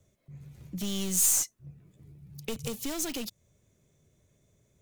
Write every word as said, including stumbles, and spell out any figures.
these, it, it feels like a